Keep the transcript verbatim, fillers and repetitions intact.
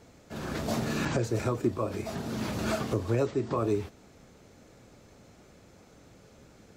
has a healthy body. A healthy body